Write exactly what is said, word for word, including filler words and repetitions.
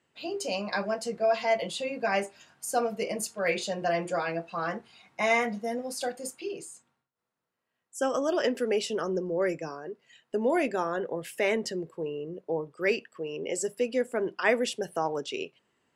painting, I want to go ahead and show you guys some of the inspiration that I'm drawing upon, and then we'll start this piece. So a little information on the Morrigan. The Morrigan, or Phantom Queen, or Great Queen, is a figure from Irish mythology.